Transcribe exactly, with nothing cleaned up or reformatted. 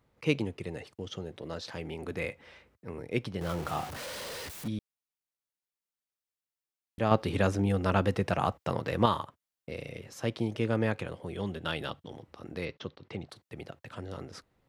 ケーキの切れない非行少年と同じタイミングで、うん、駅でなんか、いらーっと平積みを並べてたらあったので、まあ、えー最近池上彰の本読んでないなと思ったんで、ちょっと手に取ってみたって感じなんです